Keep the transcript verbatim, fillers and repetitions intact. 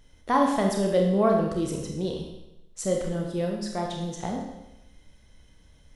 That offense would have been more than pleasing to me, said Pinocchio, scratching his head.